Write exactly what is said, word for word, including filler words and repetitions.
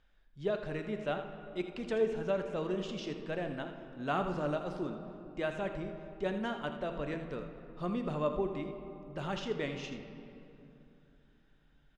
या खरेदीचा एक्केचाळीस हजार चौऱ्याऐंशी शेतकऱ्यांना लाभ झाला असून त्यासाठी त्यांना आतापर्यंत हमी भावापोटी दहाशे ब्याऐंशी